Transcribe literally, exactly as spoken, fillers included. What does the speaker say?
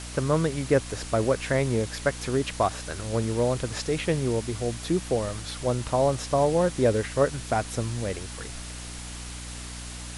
The moment you get this, by what train you expect to reach Boston. When you roll into the station, you will behold two forms, one tall and stalwart, the other short and fatsome, waiting for you.